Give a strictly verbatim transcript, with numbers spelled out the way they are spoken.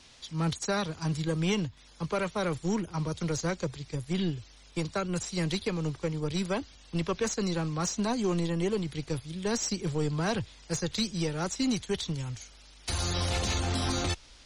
Mandratsara, Andilamena, Amparafaravola, Ambatondrazaka, Brikaville. Entanina Tsiandrika manomboka ny ariva ny mpampiasa ny ranomasina eo anelanela ny Brikaville sy Voemara satria iaratsy ny toetry ny andro.